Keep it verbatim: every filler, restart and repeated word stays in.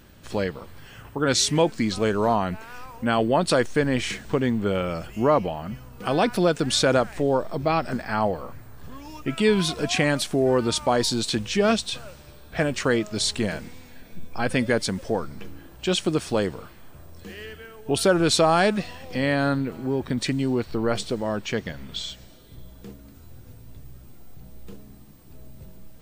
flavor. We're going to smoke these later on. Now, once I finish putting the rub on, I like to let them set up for about an hour. It gives a chance for the spices to just penetrate the skin. I think that's important, just for the flavor. We'll set it aside, and we'll continue with the rest of our chickens.